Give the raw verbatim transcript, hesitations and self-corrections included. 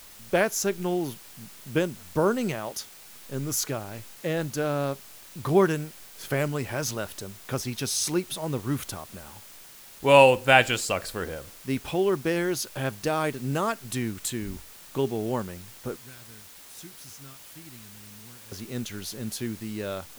bat signal's been burning out in the sky, and uh, Gordon's family has left him because he just sleeps on the rooftop now. Well, that just sucks for him. The polar bears have died not due to global warming, but rather Soups is not feeding him anymore as he enters into the uh,